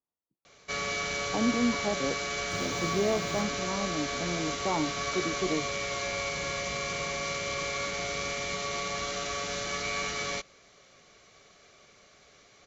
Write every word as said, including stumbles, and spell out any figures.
Ending credits show the real Frank Lyman singing the song Goody Goody.